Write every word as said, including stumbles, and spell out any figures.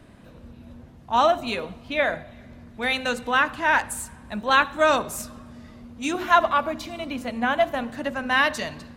All of you here, wearing those black hats and black robes, you have opportunities that none of them could have imagined.